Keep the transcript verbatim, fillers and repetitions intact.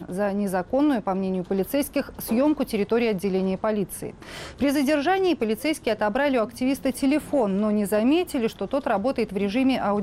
за незаконную, по мнению полицейских, съемку территории отделения полиции. При задержании полицейские отобрали у активиста телефон, но не заметили, что тот работает в режиме аудио.